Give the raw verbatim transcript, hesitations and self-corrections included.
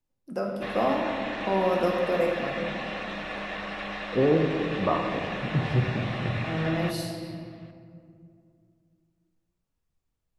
¿Donkey Kong o Doctor Eggman? El bajo. A ver.